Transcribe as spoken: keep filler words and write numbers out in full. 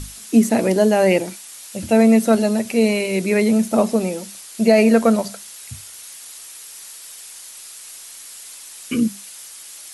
Isabela Ladera, esta venezolana que vive allá en Estados Unidos. De ahí lo conozco.